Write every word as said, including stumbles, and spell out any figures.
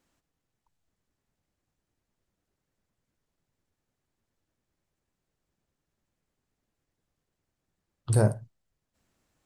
Dạ.